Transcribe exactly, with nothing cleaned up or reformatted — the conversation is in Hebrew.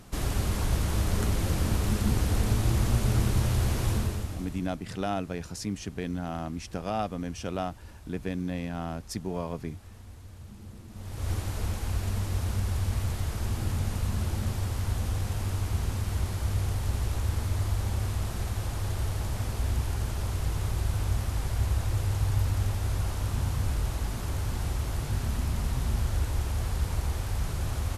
המדינה בכלל והיחסים שבין המשטרה והממשלה לבין הציבור הערבי.